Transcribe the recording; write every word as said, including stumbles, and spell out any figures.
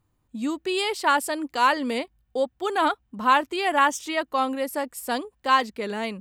UPA शासनकालमे ओ पुनः भारतीय राष्ट्रीय कांग्रेसक सङ्ग काज कयलनि।